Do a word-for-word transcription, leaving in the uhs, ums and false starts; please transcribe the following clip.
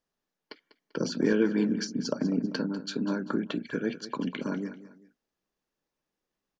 Das wäre wenigstens eine international gültige Rechtsgrundlage.